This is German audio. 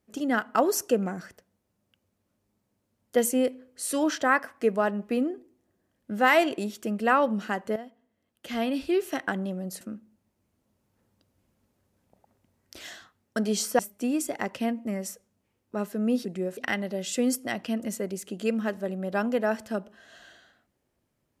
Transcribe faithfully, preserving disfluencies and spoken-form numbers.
Tina ausgemacht, dass ich so stark geworden bin, weil ich den Glauben hatte, keine Hilfe annehmen zu können. Und ich sage, diese Erkenntnis war für mich eine der schönsten Erkenntnisse, die es gegeben hat, weil ich mir dann gedacht habe,